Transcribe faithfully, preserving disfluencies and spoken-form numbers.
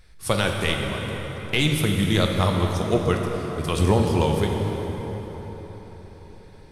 Vanuit Denemarken. Eén van jullie had namelijk geopperd, het was Ron geloof ik,